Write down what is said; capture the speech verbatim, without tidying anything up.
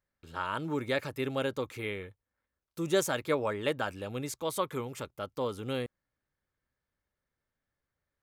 ल्हान भुरग्याखातीर मरे तो खेळ. तुज्यासारके व्हडले दादलेमनीस कसो खेळूंक शकतात तो अजूनय?